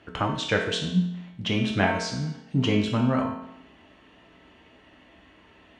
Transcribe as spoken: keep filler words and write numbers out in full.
Thomas Jefferson, James Madison, and James Monroe.